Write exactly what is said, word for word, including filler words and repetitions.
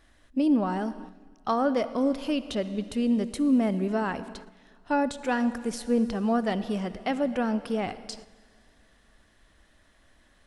Meanwhile, all the old hatred between the two men revived. Herd drank this winter more than he had ever drunk yet.